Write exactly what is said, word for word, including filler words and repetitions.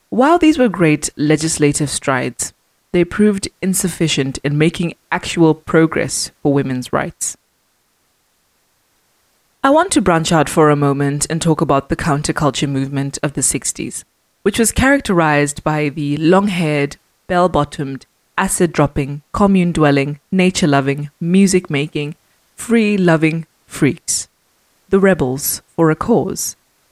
While these were great legislative strides, they proved insufficient in making actual progress for women's rights. I want to branch out for a moment and talk about the counterculture movement of the sixties, which was characterized by the long-haired, bell-bottomed, acid-dropping, commune-dwelling, nature-loving, music-making, free-loving freaks, the rebels for a cause,